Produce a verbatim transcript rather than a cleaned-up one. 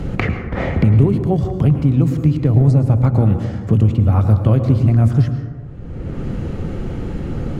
Den Durchbruch bringt die luftdichte rosa Verpackung, wodurch die Ware deutlich länger frisch